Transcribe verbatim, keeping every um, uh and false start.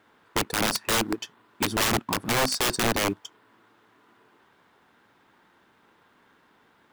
Thomas Herbert is one of uncertain date.